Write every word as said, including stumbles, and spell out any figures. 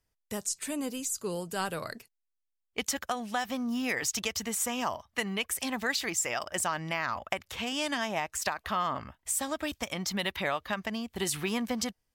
That's trinity school dot org. It took eleven years to get to this sale. The Knix Anniversary Sale is on now at K N I X dot com. Celebrate the intimate apparel company that has reinvented